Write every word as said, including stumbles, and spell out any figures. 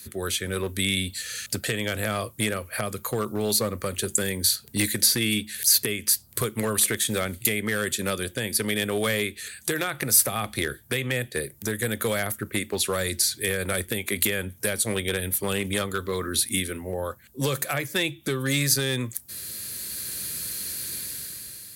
abortion. It'll be, depending on how, you know, how the court rules on a bunch of things, you could see states put more restrictions on gay marriage and other things. I mean, in a way, they're not going to stop here. They meant it. They're going to go after people's rights. And I think, again, that's only going to inflame younger voters even more. Look, I think the reason